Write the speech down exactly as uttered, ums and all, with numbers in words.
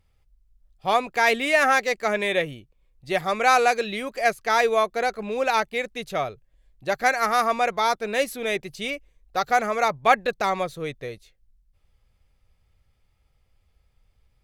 हम काल्हिए अहाँकेँ कहने रही जे हमरा लग ल्यूक स्काईवॉकरक मूल आकृति छल। जखन अहाँ हमर बात नहि सुनैत छी तखन हमरा बड्ड तामस होइत अछि।